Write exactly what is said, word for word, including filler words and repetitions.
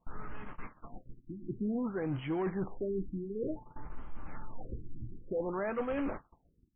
Hughes and Georgia Saint Pierre. Kevin Randleman.